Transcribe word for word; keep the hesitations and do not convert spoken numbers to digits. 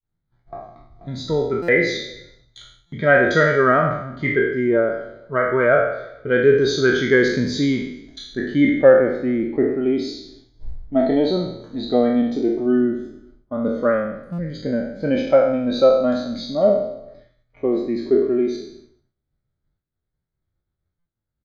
installed the base. You can either turn it around and keep it the uh, right way up, but I did this so that you guys can see the keyed part of the quick release mechanism is going into the groove on the frame. We're just going to finish tightening this up nice and snug. Close these quick release